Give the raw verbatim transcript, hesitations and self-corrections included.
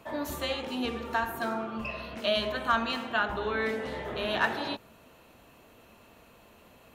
Conceito em reabilitação, é, tratamento para dor, é, aqui a gente